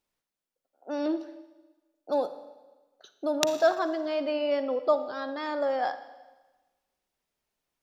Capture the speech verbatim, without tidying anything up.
อืม หนู หนูไม่รู้จะทำยังไงดี หนูตกงานแน่เลยอะ